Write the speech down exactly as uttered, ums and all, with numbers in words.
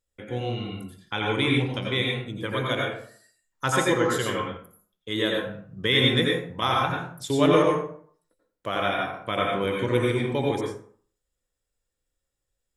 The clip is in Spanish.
con algoritmos también interbancarios, hace correcciones. Ella vende, baja su valor para, para poder corregir un poco.